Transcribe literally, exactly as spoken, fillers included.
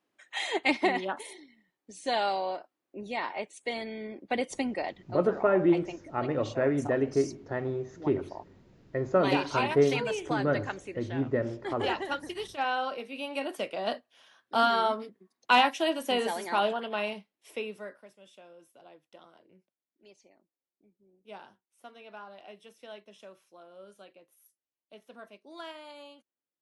Yes. So yeah, it's been, but it's been good Butterfly overall. I wings think are like made the of show very itself is delicate, tiny scales, wonderful. and some of Yeah, them I contain Shameless actually, plug to come pigments see the that give show. them yeah, color. come see the show if you can get a ticket. hmm Um, I actually have to say I'm this is selling out. probably one of my favorite Christmas shows that I've done. Me too. hmm Yeah, something about it. I just feel like the show flows, like it's it's the perfect length.